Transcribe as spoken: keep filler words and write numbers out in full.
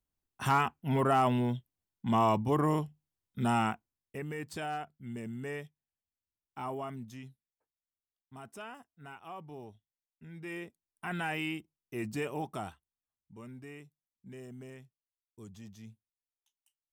ha nwụrụ anwụ ma ọ bụrụ na emechaa mmemme awam ji. Mata na ọ bụ ndị anaghị eje ụka bụ ndị na-eme ojiji.